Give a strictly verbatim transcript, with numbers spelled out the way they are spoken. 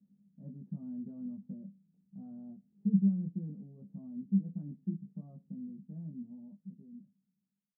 every time, going off it. Uh, see drummers do it all the time. You think they're playing super fast fingers, they're not, they're doing